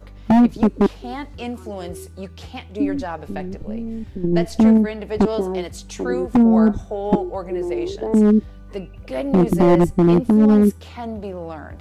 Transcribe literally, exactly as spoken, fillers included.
If you can't influence, you can't do your job effectively. That's true for individuals, and it's true for whole organizations. The good news is influence can be learned.